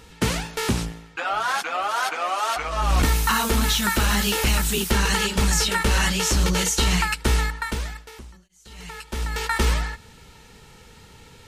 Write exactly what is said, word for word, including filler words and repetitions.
I want your body, everybody wants your body, so let's check.